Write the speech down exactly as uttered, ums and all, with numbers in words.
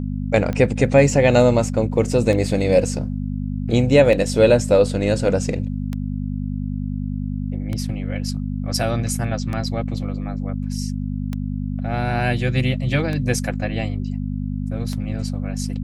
Bueno, ¿qué, qué país ha ganado más concursos de Miss Universo? India, Venezuela, Estados Unidos o Brasil. De Miss Universo. O sea, ¿dónde están los más guapos o los más guapas? Ah, yo diría, yo descartaría India, Estados Unidos o Brasil.